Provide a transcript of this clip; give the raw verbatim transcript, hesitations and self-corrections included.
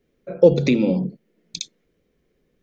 óptimo